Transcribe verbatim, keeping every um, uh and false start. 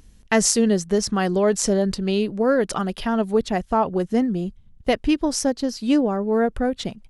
As soon as this my Lord said unto me words on account of which I thought within me that people such as you are were approaching.